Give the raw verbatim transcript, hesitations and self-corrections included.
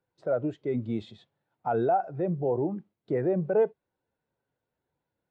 στρατούς και εγγύησεις. Αλλά δεν μπορούν και δεν πρέπει